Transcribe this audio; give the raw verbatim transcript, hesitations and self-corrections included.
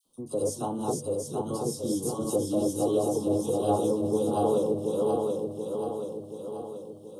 Interesante, no sé si estaría como un buen